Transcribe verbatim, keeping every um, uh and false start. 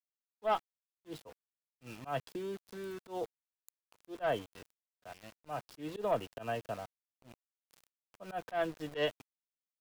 は、よいしょ。うん、まあきゅうじゅうどぐらいですかね。まあきゅうじゅうどまでいかないかな。うん、こんな感じで、